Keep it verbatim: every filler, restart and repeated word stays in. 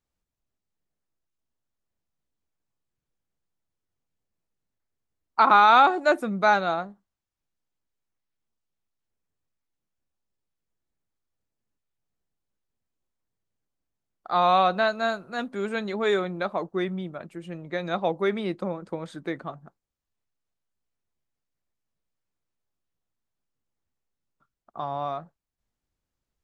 啊，那怎么办呢？哦，那那那，比如说你会有你的好闺蜜嘛？就是你跟你的好闺蜜同同时对抗她。哦